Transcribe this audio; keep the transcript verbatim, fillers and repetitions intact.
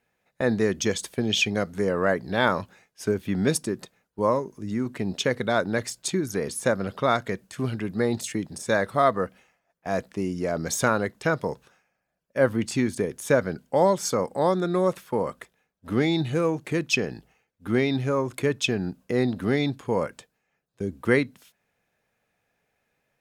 and they're just finishing up there right now. So if you missed it, well, you can check it out next Tuesday at seven o'clock at two hundred Main Street in Sag Harbor at the uh, Masonic Temple. Every Tuesday at seven. Also on the North Fork, Green Hill Kitchen. Green Hill Kitchen in Greenport. The great